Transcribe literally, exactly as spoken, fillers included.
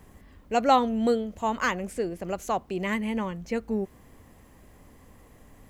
รับรองมึงพร้อมอ่านหนังสือสำหรับสอบปีหน้าแน่นอนเชื่อกู